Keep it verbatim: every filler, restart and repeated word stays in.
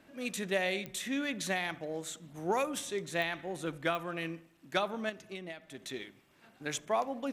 me today two examples, gross examples of government, government ineptitude. There's probably